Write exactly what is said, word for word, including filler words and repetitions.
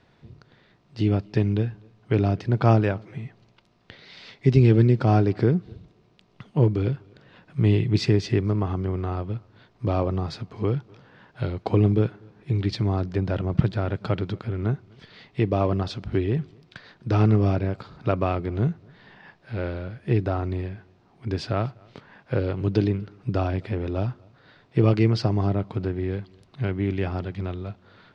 ජීවත් වෙන්න වෙලා තියෙන කාලයක් මේ. ඉතින් එවැනි කාලෙක ඔබ මේ විශේෂයෙන්ම මහමෙවුනාව භාවනාසපුව කොළඹ ඉංග්‍රීසි මාධ්‍යෙන් ධර්ම ප්‍රචාරක කටයුතු කරන ඒ භාවනාසපුවේ දාන වාරයක් ලබාගෙන ඒ දානය උදෙසා මුදලින් දායක වෙලා ඒ වගේම සමහරක් උදවිය වීලි ආහාර ගෙනල්ලා